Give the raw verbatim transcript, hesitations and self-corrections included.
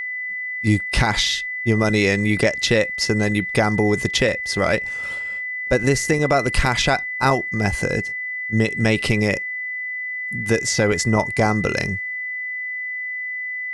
you cash your money in, you get chips, and then you gamble with the chips, right? But this thing about the cash out method, making it that so it's not gambling,